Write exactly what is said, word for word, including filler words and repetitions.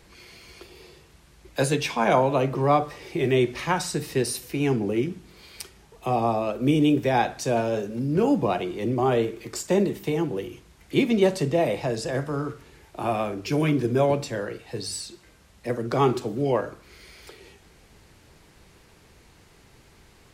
As a child, I grew up in a pacifist family, uh, meaning that uh, nobody in my extended family, even yet today, has ever uh, joined the military, has ever gone to war.